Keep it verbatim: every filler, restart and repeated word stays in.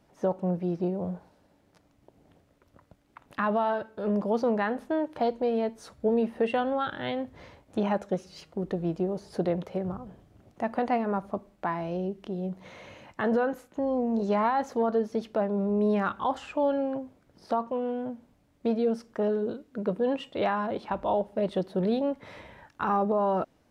Sockenvideo. Aber im Großen und Ganzen fällt mir jetzt Romy Fischer nur ein. Die hat richtig gute Videos zu dem Thema. Da könnt ihr ja mal vorbeigehen. Ansonsten, ja, es wurde sich bei mir auch schon Sockenvideos ge gewünscht. Ja, ich habe auch welche zu liegen. Aber